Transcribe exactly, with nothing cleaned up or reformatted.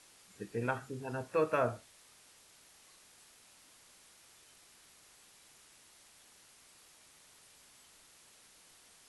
C'était l'artisanat total.